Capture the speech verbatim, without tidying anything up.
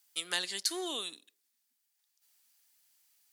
Et malgré tout,